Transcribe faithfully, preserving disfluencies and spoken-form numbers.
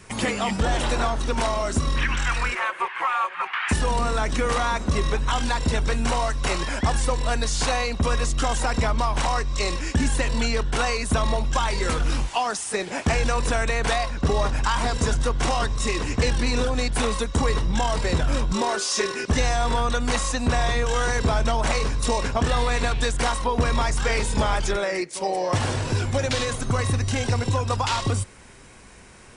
Okay, I'm blasting off the Mars. Houston, we have a problem. Soaring like a rocket, but I'm not Kevin Martin. I'm so unashamed, for this cross I got my heart in. He set me ablaze, I'm on fire. Arson, ain't no turning back, boy, I have just departed. It be Looney Tunes to quit Marvin, Martian. Yeah, I'm on a mission, I ain't worried about no hate tour. I'm blowing up this gospel with my space modulator. Wait a minute, it's the grace of the king coming full of opposite.